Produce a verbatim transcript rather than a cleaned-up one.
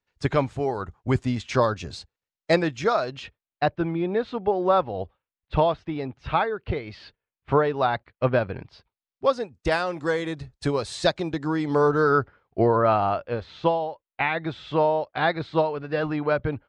to come forward with these charges. And the judge at the municipal level tossed the entire case for a lack of evidence. Wasn't downgraded to a second-degree murder or uh, assault, ag assault, ag assault with a deadly weapon,